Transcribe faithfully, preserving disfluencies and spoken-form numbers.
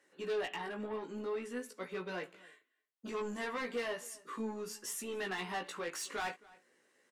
either the animal noises, or he'll be like, you'll never guess whose semen I had to extract.